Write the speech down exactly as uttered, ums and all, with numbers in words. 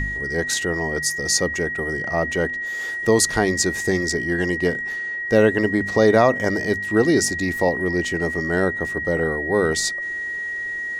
over the external, it's the subject over the object, those kinds of things that you're going to get that are going to be played out. And it really is the default religion of America, for better or worse.